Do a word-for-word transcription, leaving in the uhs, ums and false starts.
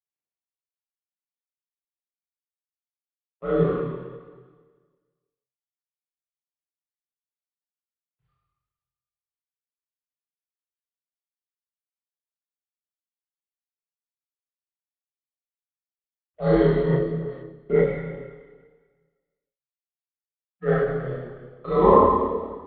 ايوه. ايوه فاهم. فاهم. فاهم. انا برضه